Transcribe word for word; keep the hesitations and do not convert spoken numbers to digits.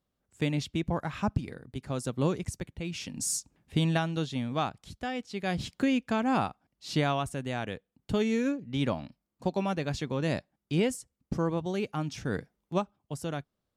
Finnish people are happier because of low expectations. フィンランド人は期待値が低いから幸せであるという理論。ここまでが主語で is probably untrue はおそらく